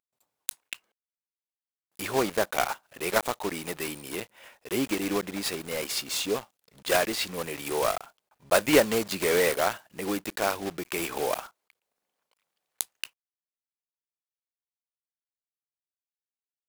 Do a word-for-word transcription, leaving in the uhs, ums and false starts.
Ihũa ithaka rĩ gabakũri-inĩ thĩiniĩ rĩigĩrĩirwo ndirica-inĩ ya icicio nja rĩcinwo nĩ riũa. Mbathia nĩ njige wega nĩguo itikahumbĩke ihũa.